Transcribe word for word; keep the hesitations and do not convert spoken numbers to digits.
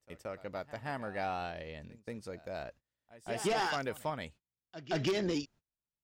they talk about the hammer guy and things like that. I still yeah. find it funny. Again, they